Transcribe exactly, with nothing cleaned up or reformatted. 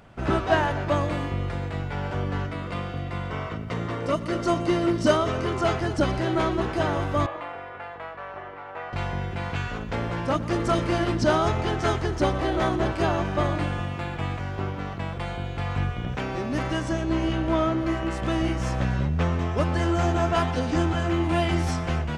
My backbone. Talking, talking, talking, talking, talking on the car phone. Talking, talking, talking, talking, talking on the car phone. And if there's anyone in space, what they learn about the human